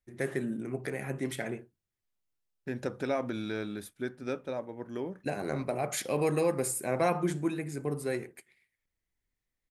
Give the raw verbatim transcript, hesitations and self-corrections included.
الستات اللي ممكن اي حد يمشي عليها. انت بتلعب ال- السبليت ده، بتلعب ابر لور؟ لا انا ما بلعبش ابر لور، بس انا بلعب بوش بول ليجز برضه زيك.